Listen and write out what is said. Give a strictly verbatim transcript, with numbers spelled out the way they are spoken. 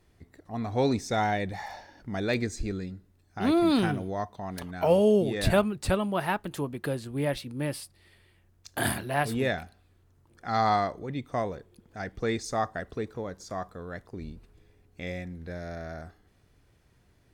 On the holy side, my leg is healing. I mm. can kind of walk on it now. Oh, yeah. tell tell them what happened to it, because we actually missed last well, week. Yeah. Uh, what do you call it? I play soccer. I play co-ed soccer rec league, and uh,